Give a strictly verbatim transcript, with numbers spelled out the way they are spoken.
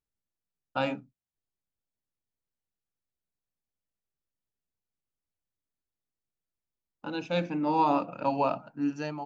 ايوه. انا شايف ان هو هو زي ما